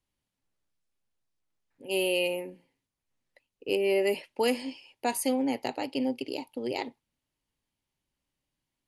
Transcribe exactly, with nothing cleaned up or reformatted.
Eh, eh, después pasé una etapa que no quería estudiar.